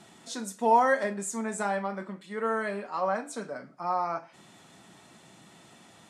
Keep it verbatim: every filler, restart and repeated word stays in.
Questions pour, and as soon as I'm on the computer, I'll answer them. Uh,